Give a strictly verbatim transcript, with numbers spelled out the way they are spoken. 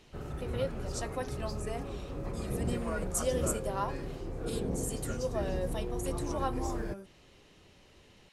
préféré, donc à chaque fois qu'il en faisait, il venait me le dire, et cetera. Et il me disait toujours, enfin euh, il pensait toujours à moi. Euh,